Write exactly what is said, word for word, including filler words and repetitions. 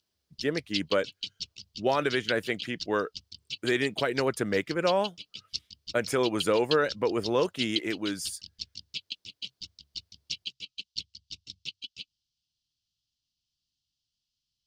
gimmicky, but WandaVision, I think people were, they didn't quite know what to make of it all until it was over. But with Loki, it was,